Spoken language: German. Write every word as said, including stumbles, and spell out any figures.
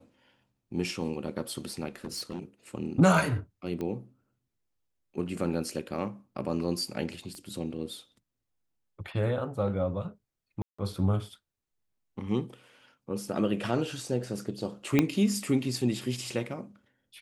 Mischung, da gab es so ein bisschen Lakritz drin von Nein! Haribo. Und die waren ganz lecker, aber ansonsten eigentlich nichts Besonderes. Okay, Ansage aber, was du machst. Mhm. Ansonsten amerikanische Snacks, was gibt's noch? Twinkies. Twinkies finde ich richtig lecker.